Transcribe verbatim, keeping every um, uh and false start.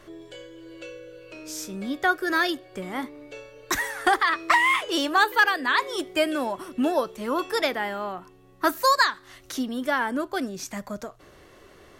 死にたくないって今さら何言ってんの？もう手遅れだよ。あ、そうだ！君があの子にしたこと。